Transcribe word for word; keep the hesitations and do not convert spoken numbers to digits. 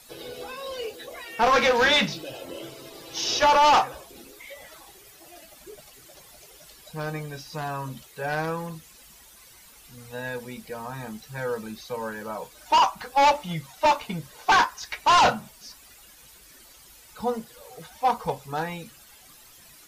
How do I get rid? Shut up! Turning the sound down. There we go. I am terribly sorry about. Fuck off, you fucking fat cunt! Con. Oh, fuck off, mate.